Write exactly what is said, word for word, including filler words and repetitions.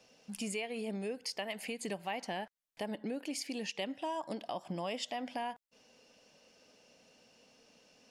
die Serie hier mögt, dann empfehlt sie doch weiter, damit möglichst viele Stempler und auch Neustempler